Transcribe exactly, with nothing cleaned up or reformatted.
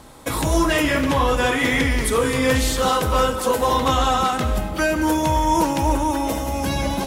خونه مادری توی شب تو با من بمون.